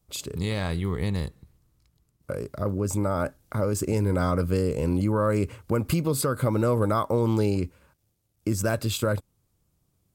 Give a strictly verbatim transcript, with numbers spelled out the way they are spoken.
watched it. Yeah, you were in it. I, I was not. I was in and out of it, and you were already. When people start coming over, not only is that distracting